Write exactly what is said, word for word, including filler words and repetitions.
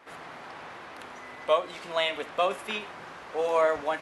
Both, you can land with both feet or one